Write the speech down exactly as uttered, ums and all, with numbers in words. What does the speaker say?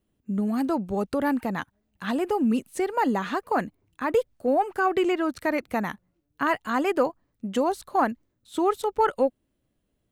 ᱱᱚᱶᱟ ᱫᱚ ᱵᱚᱛᱚᱨᱟᱱ ᱠᱟᱱᱟ ! ᱟᱞᱮ ᱫᱚ ᱢᱤᱫ ᱥᱮᱨᱢᱟ ᱞᱟᱦᱟ ᱠᱷᱚᱱ ᱟᱹᱰᱤ ᱠᱚᱢ ᱠᱟᱹᱣᱰᱤ ᱞᱮ ᱨᱳᱡᱜᱟᱨᱮᱫ ᱠᱟᱱᱟ, ᱟᱨ ᱟᱞᱮ ᱫᱚ ᱡᱚᱥ ᱠᱷᱚᱱ ᱥᱳᱨᱥᱳᱯᱳᱨ ᱚᱠᱛᱚ